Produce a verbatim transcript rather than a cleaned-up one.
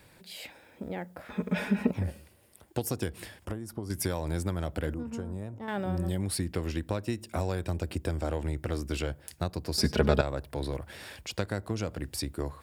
nejak... V podstate predispozícia ale neznamená predurčenie. Mm-hmm. Áno, áno. Nemusí to vždy platiť, ale je tam taký ten varovný prst, že na toto si treba dávať pozor. Čo taká koža pri psíkoch?